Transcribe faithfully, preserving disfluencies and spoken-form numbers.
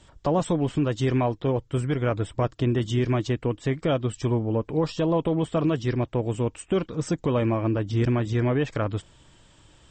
Талас облусунда жыйырма алты отуз бир градус, Баткенде жыйырма жети отуз эки градус жылуу болот. Ош, Жалал Абад облустарында жыйырма тогуз отуз төрт, Ысык Көл аймагында жыйырма жыйырма беш градус.